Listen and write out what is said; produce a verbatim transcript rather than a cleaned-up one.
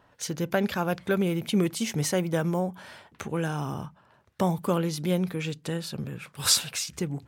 C'était pas une cravate club, il y avait des petits motifs, mais ça, évidemment, pour la pas encore lesbienne que j'étais, ça me, je pense, m'excitait beaucoup.